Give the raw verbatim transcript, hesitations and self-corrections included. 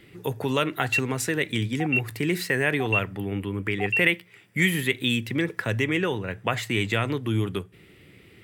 okulların açılmasıyla ilgili muhtelif senaryolar bulunduğunu belirterek yüz yüze eğitimin kademeli olarak başlayacağını duyurdu.